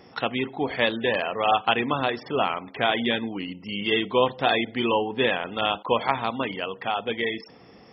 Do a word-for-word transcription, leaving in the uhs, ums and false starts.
khabiir ku xeel dheer arrimaha islaamka ayaan weydiiyay goorta ay bilowdeen kooxaha mayalka adag